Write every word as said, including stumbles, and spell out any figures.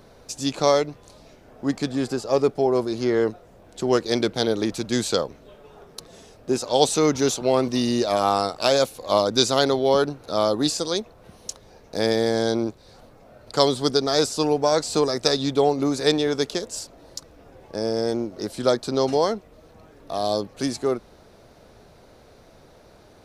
S D card, we could use this other port over here to work independently to do so. This also just won the uh, I F uh, Design Award uh, recently, and comes with a nice little box, so like that you don't lose any of the kits. And if you'd like to know more, uh, please go to